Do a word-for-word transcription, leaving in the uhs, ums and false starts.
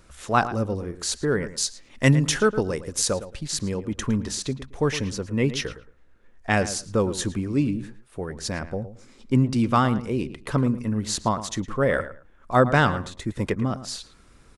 flat level of experience, and interpolate itself piecemeal between distinct portions of nature, as those who believe, for example, in divine aid coming in response to prayer, are bound to think it must.